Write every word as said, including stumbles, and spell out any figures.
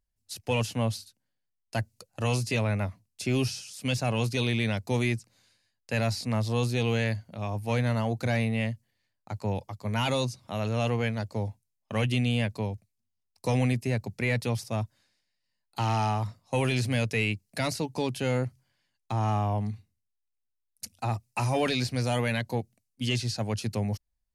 spoločnosť tak rozdelená. Či už sme sa rozdelili na COVID, teraz nás rozdeľuje vojna na Ukrajine ako, ako národ, ale zároveň ako rodiny, ako komunity, ako priateľstva. A hovorili sme o tej cancel culture a, a, a hovorili sme zároveň, ako Ježiš sa voči tomu